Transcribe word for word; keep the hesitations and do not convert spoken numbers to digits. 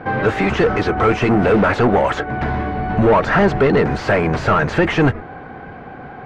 The future is approaching no matter what. What has been insane science fiction